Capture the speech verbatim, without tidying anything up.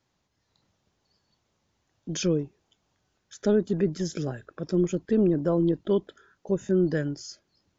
джой ставлю тебе дизлайк потому что ты мне дал не тот коффин дэнс